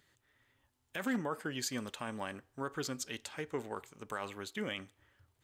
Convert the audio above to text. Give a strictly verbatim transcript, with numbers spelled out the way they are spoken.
Every marker you see on the timeline represents a type of work that the browser is doing,